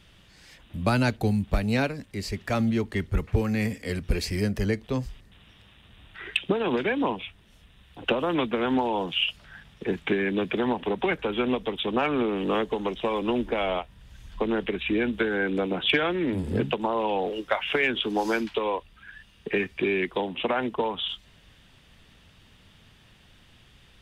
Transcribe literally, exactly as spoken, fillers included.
¿Van a acompañar ese cambio que propone el presidente electo? Bueno, veremos. Hasta ahora no tenemos este, no tenemos propuestas. Yo en lo personal no he conversado nunca con el presidente de la Nación. Uh-huh. He tomado un café en su momento este, con francos